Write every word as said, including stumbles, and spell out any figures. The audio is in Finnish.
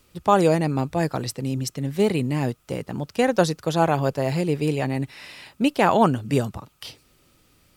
paljon enemmän paikallisten ihmisten verinäytteitä. Mutta kertoisitko sairaanhoitaja Heli Viljanen, mikä on biopankki?